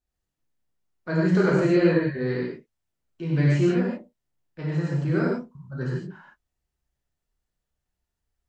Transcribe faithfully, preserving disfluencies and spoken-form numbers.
¿Has visto la serie de Invencible en ese sentido? ¿Cuál es?